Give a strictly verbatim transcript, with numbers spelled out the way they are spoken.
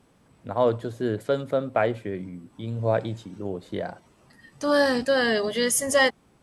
然后就是纷纷白雪与樱花一起落下。对对，我觉得现在